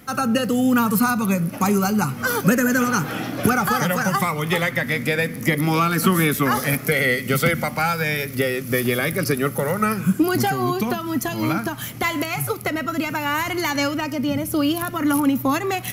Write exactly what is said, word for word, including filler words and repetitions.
Tratas de tú una, tú sabes, porque para ayudarla. Vete, vete acá. Fuera, fuera, Pero fuera. por favor, Yelaika, ¿qué, qué, qué modales son esos? Este, yo soy el papá de, de Yelaika, el señor Corona. Mucho, mucho gusto, gusto, mucho Hola. gusto. Tal vez usted me podría pagar la deuda que tiene su hija por los uniformes.